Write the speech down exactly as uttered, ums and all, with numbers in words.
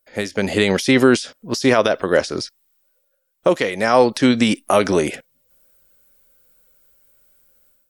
He's been hitting receivers. We'll see how that progresses. Okay, now to the ugly.